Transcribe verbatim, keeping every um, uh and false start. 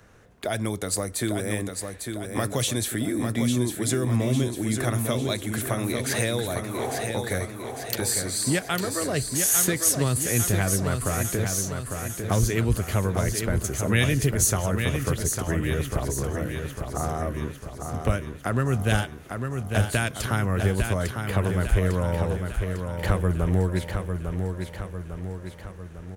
I know what that's like too. I know what that's like too. And my question is for you. My question is, was there a moment where you kind of felt like you could finally exhale? Like, okay, this is. Yeah, I remember like six months into having my practice, I was able to cover my expenses. I mean, I didn't take a salary for the first like three years, probably. Um, but I remember that. I remember that at that time I was able to like cover my payroll, cover my payroll, covered my mortgage, covered my mortgage, covered my mortgage, covered my mortgage.